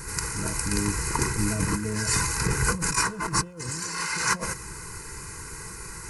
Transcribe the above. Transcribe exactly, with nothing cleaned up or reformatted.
Lovely, lovely mirror.